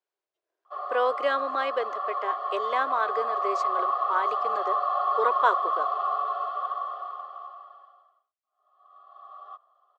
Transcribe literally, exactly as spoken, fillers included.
പ്രോഗ്രാമുമായി ബന്ധപ്പെട്ട എല്ലാ മാർഗനിർദ്ദേശങ്ങളും പാലിക്കുന്നത് ഉറപ്പാക്കുക.